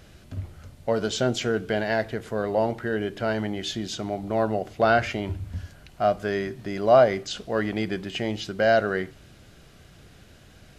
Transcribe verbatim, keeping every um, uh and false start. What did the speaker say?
or the sensor had been active for a long period of time and you see some abnormal flashing of the, the lights, or you needed to change the battery,